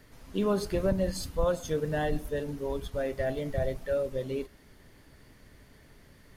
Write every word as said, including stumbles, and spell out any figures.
He was given his first juvenile film roles by Italian director Valerio Mattei.